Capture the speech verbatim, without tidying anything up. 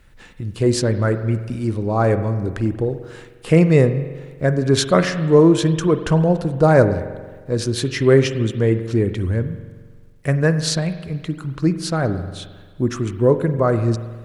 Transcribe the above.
in case I might meet the evil eye among the people, came in, and the discussion rose into a tumult of dialect as the situation was made clear to him, and then sank into complete silence, which was broken by his